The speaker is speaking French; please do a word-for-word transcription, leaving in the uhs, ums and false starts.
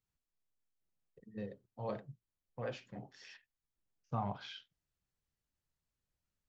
Et- ouais, ouais, je pense. Ça marche.